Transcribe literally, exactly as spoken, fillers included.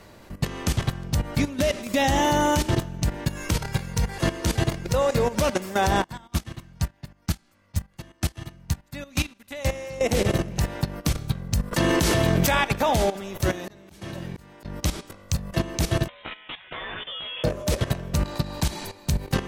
You let me down with all your running around. Still you pretend, try to call me friend.